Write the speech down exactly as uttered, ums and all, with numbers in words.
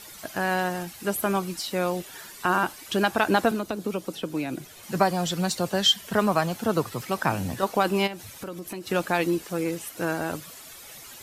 e, zastanowić się, a czy na, na pewno tak dużo potrzebujemy. Dbanie o żywność to też promowanie produktów lokalnych. Dokładnie, producenci lokalni to jest e,